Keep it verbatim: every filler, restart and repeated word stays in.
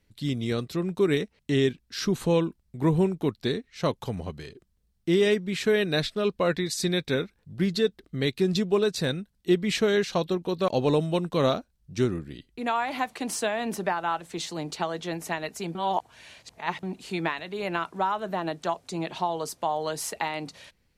কি নিয়ন্ত্রণ করে এর সুফল গ্রহণ করতে সক্ষম হবে। এআই বিষয়ে ন্যাশনাল পার্টির সিনেটর ব্রিজেট ম্যাকেঞ্জি বলেছেন, এ বিষয়ে সতর্কতা অবলম্বন করা জরুরি। You know, I have concerns about artificial intelligence and its impact on humanity, and rather than adopting it whole as bolus and